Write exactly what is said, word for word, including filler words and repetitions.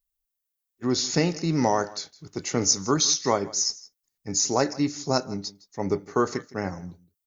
It was faintly marked with the transverse stripes and slightly flattened from the perfect round.